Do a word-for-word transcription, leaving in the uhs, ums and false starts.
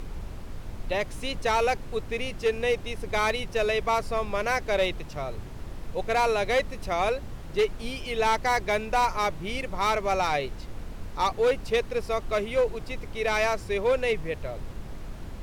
Taxi चालक उत्तरी चेन्नई दिस गाड़ी चलयबासँ मना करैत छल। ओकरा लगैत छल जे ई इलाका गन्दा आ भीड़ भाड़वला अछि आ ओहि क्षेत्रसँ कहियो उचित किराया सेहो नहि भेटल।